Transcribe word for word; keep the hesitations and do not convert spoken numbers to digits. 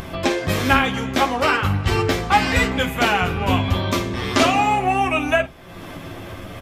Now you come around, a dignified woman.